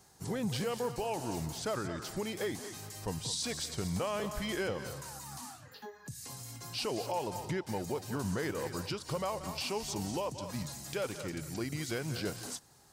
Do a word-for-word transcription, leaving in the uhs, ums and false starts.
Windjammer Ballroom, Saturday twenty-eighth from six to nine p m Show all of Gitmo what you're made of, or just come out and show some love to these dedicated ladies and gents.